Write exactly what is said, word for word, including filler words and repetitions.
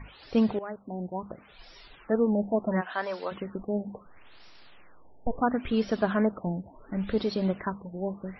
Think white man rabbit. Little Missa can have honey water to drink. I cut a piece of the honeycomb and put it in the cup of water.